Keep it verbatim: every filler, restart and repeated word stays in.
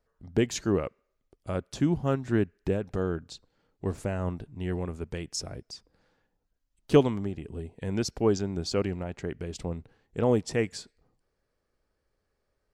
Big screw up. Uh, two hundred dead birds were found near one of the bait sites. Killed them immediately. And this poison, the sodium nitrate-based one, it only takes